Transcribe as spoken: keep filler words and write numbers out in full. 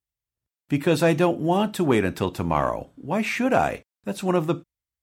Because I don't want to wait until tomorrow. Why should I? That's one of the